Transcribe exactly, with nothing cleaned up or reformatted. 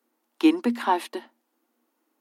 Genbekræfte.